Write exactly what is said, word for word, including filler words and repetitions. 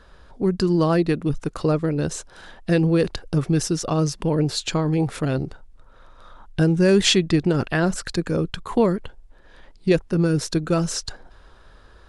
were delighted with the cleverness and wit of Missus Osborne's charming friend. And though she did not ask to go to court, yet the most august